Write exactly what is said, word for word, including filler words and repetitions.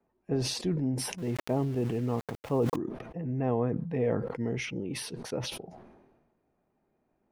As students they founded an a cappella group and now they are commercially successful.